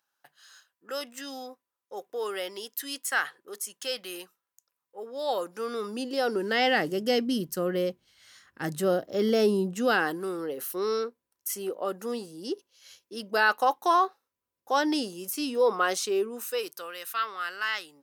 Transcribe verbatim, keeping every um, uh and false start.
Lójú òpó rẹ̀ ní Twitter ló ti kéde owó ọ̀ọ́dúnrún mílíọ̀nù náírà gẹ́gẹ́ bí ìtọrẹ àjọ ẹlẹ́yinjú àánú rẹ̀ fún ti ọdún yìí. Ìgbà àkọ́kọ́ kọ́ nìyí tí yóò máa ṣe irúfẹ́ ìtọrẹ fáwọn aláìní.